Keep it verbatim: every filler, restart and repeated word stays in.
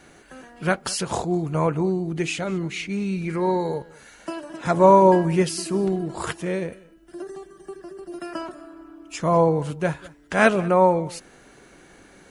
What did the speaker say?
رقص خونالود شمشیر و هوای سوخته. چارده قرن است